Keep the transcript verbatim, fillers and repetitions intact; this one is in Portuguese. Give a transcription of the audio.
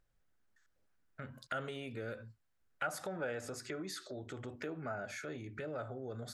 Amiga, as conversas que eu escuto do teu macho aí pela rua não